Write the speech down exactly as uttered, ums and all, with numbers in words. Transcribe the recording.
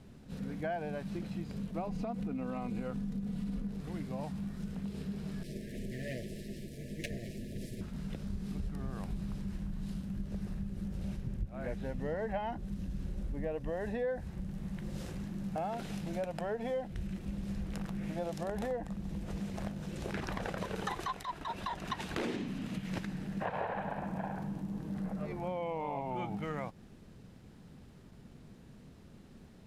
We got it. I think she smells something around here. Here we go. Yeah. Good girl. Nice. Got that bird, huh? We got a bird here? Huh? We got a bird here? We got a bird here? Whoa. Good girl.